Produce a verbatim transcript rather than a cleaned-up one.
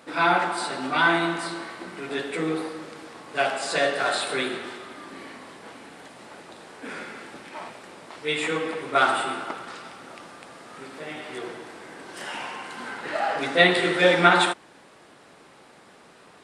hearts and minds to the truth that set us free. Bishop Ubashi, we thank you. We thank you very much.